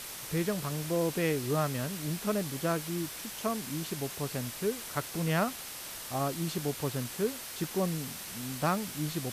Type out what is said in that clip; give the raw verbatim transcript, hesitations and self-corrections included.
배정 방법에 의하면 인터넷 무작위 추첨 이십오 퍼센트, 각 분야 이십오 퍼센트, 집권당 이십오